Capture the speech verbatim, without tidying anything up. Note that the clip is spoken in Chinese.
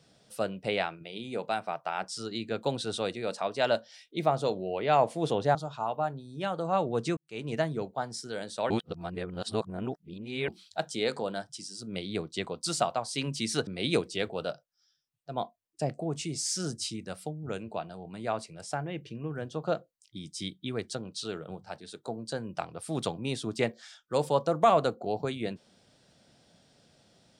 分配啊没有办法达至一个共识，所以就有吵架了。一方说我要副手下，说好吧，你要的话我就给你，但有官司的人手里啊，结果呢其实是没有结果，至少到星期四没有结果的。那么在过去四期的疯人馆呢，我们邀请了三位评论人做客，以及一位政治人物，他就是公正党的副总秘书兼柔佛德堡的国会议员。